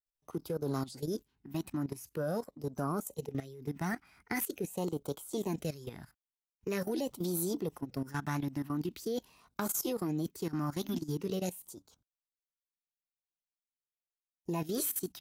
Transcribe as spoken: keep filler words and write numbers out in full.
couture de lingerie, vêtements de sport, de danse et de maillots de bain, ainsi que celle des textiles d'intérieur. La roulette visible quand on rabat le devant du pied assure un étirement régulier de l'élastique. La vis située